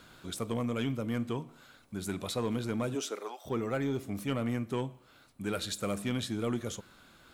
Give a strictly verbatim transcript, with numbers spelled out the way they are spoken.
Lo que está tomando el Ayuntamiento, desde el pasado mes de mayo se redujo el horario de funcionamiento de las instalaciones hidráulicas